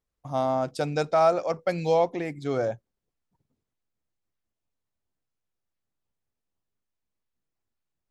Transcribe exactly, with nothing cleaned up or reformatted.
हाँ, चंद्रताल और पेंगोंग लेक जो है।